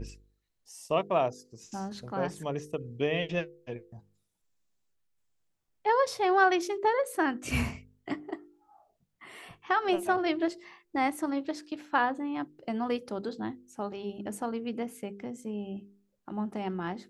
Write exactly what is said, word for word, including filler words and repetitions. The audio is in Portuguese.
Só clássicos. Só os Então parece uma clássicos. lista bem genérica. Eu achei uma lista interessante. Realmente são livros, né? São livros que fazem. a- Eu não li todos, né? Só li, eu só li Vidas Secas e A Montanha Mágica.